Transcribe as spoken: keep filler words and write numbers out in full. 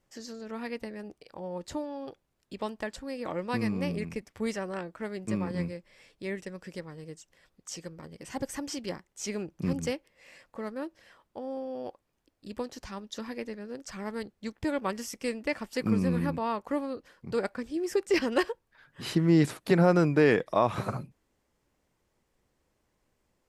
수준으로 하게 되면 어, 총 이번 달 총액이 얼마겠네? 음, 이렇게 보이잖아. 그러면 이제 음, 음, 만약에 예를 들면 그게 만약에 지- 지금 만약에 사백삼십이야. 지금 음, 현재. 그러면 어 이번 주 다음 주 하게 되면은 잘하면 육백을 만들 수 있겠는데 갑자기 그런 생각을 음. 해봐. 그러면 음. 너 약간 힘이 솟지 않아? 힘이 솟긴 하는데, 아, 어.